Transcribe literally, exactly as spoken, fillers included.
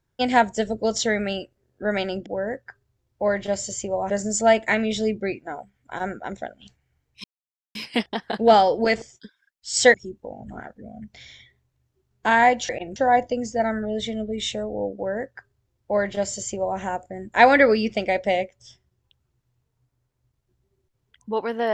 and have difficulty remain remaining at work or just to see what business like. I'm usually brief. No, I'm I'm friendly. Well, with certain people, not everyone. I try and try things that I'm reasonably sure will work, or just to see what will happen. I wonder what you think I picked. What were the